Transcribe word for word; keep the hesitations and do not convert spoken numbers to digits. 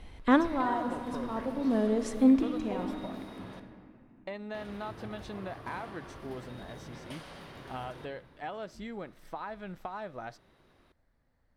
Analyze his probable motives in detail. And then, not to mention the average scores in the S E C. Uh, their L S U went five and five last.